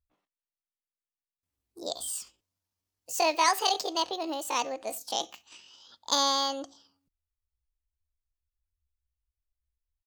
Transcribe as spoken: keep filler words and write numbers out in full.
Yes. So Val's had a kidnapping on her side with this chick, and